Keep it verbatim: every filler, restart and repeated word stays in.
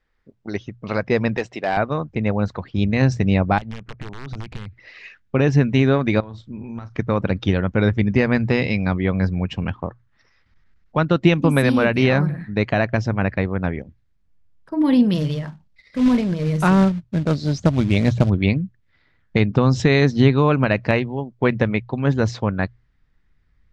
legi- relativamente estirado, tenía buenos cojines, tenía baño, el propio bus, así que por ese sentido, digamos, más que todo tranquilo, ¿no? Pero definitivamente en avión es mucho mejor. ¿Cuánto tiempo Y me sí, demoraría ahora, de Caracas a Maracaibo en avión? como hora y media, como hora y media, Ah, sí. entonces está muy bien, está muy bien. Entonces llego al Maracaibo, cuéntame, ¿cómo es la zona?